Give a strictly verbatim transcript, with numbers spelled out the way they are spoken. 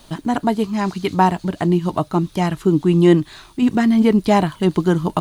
นัดบายังงามขยิบาระเบิดอันนี้หอบอากอมจาระเฟืองกุยเงินวิบานันยันจาระเลยประเกิดหอบ